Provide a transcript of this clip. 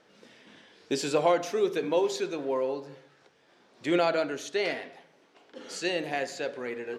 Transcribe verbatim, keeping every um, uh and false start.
This is a hard truth that most of the world do not understand. Sin has separated